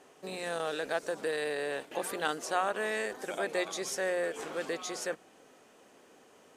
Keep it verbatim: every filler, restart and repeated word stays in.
Legate de cofinanțare trebuie decise, trebuie decise